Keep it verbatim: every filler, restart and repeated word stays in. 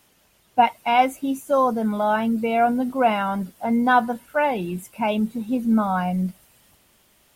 But as he saw them lying there on the ground, another phrase came to his mind.